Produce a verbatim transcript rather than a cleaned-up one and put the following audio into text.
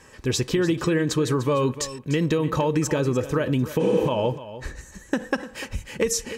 Their security clearance was revoked. Min Dong called these guys with a threatening phone call. It's